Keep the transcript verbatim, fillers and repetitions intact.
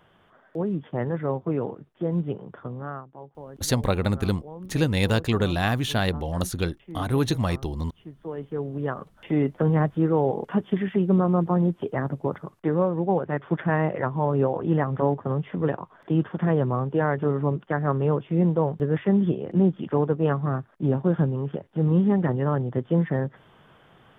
വശ്യം പ്രകടനത്തിലും ചില നേതാക്കളുടെ ലാവിഷായ ബോണസുകൾ അരോചകമായി തോന്നുന്നു.